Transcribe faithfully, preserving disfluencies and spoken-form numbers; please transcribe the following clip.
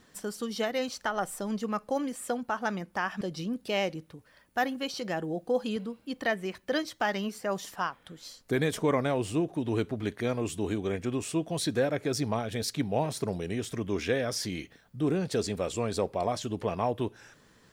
sugere a instalação de uma comissão parlamentar de inquérito para investigar o ocorrido e trazer transparência aos fatos. Tenente-Coronel Zuco, do Republicanos do Rio Grande do Sul, considera que as imagens que mostram o ministro do G S I durante as invasões ao Palácio do Planalto